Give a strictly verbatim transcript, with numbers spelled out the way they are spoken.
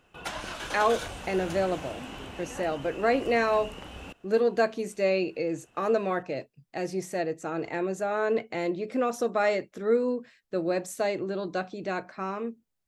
out and available for sale. But right now, Little Ducky's Day is on the market. As you said, it's on Amazon, and you can also buy it through the website little ducky dot com.